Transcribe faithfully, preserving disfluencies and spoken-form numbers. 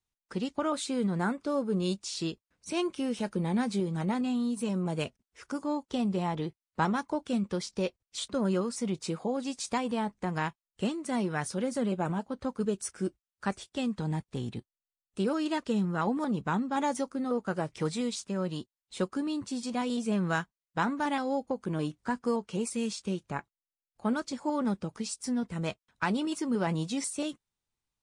クリコロ州の南東部に位置し、せんきゅうひゃくななじゅうななねん以前まで複合県であるバマコ県として首都を要する地方自治体であったが、現在はそれぞれバマコ特別区、カティ県となっている。ティオイラ県は主にバンバラ族農家が居住しており、植民地時代以前はバンバラ王国の一角を形成していた。この地方の特質のため、アニミズムはにじゅっせいき